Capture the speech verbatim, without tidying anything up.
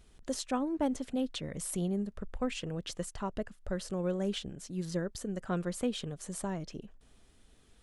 The strong bent of nature is seen in the proportion which this topic of personal relations usurps in the conversation of society.